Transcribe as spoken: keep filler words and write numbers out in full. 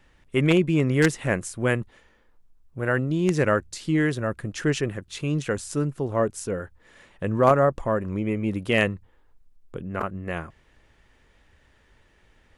It may be in years hence when, when our knees and our tears and our contrition have changed our sinful hearts, sir, and wrought our pardon, we may meet again, but not now.